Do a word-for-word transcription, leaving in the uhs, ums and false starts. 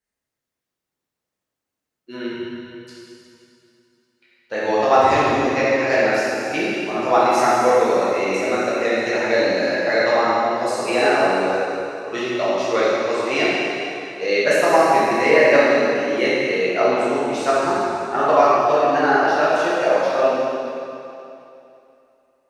إمم. طيب هو طبعًا حلو إن أنت تعمل حاجة لنفسك أوكي، وأنا طبعًا نفسي أعمل برضه آآ زي ما أنت بتعمل كده حاجة ل حاجة طبعًا تكون خاصة بيّا أنا أو project أو مشروع يكون خاص بيّا، آآ بس طبعًا في البداية لو الإمكانيات آآ أو الظروف مش سامحة، أنا طبعًا هاضطر إن أنا أشتغل في شركة أو أشتغل